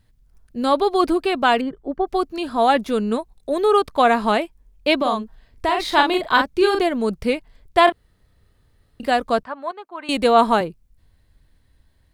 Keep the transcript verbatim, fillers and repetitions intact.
নববধূকে বাড়ির উপপত্নী হওয়ার জন্য অনুরোধ করা হয় এবং তার স্বামীর আত্মীয়দের মধ্যে তার ভূমিকার কথা মনে করিয়ে দেওয়া হয়।